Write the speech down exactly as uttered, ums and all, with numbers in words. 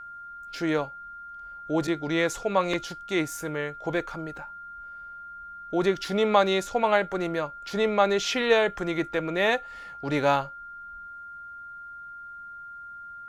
주여, 오직 우리의 소망이 주께 있음을 고백합니다. 오직 주님만이 소망할 뿐이며 주님만이 신뢰할 뿐이기 때문에 우리가